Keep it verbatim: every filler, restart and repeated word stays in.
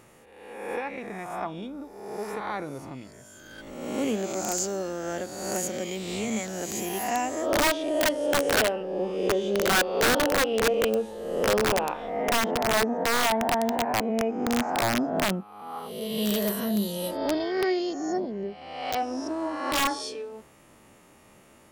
está indo ou separando as famílias? Unindo por causa da pandemia, né? Não dá pra sair de casa. Eu acho que vai ser separando, porque a maioria tem o celular. Unindo a família. Unindo e desunindo. É muito fácil.